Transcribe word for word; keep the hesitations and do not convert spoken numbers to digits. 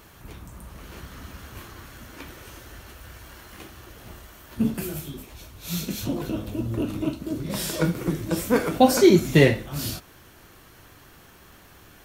欲しいって。